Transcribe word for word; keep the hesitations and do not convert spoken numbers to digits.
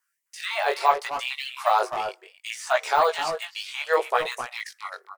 Today I talked to Dana Crosby, a psychologist and behavioral finance expert.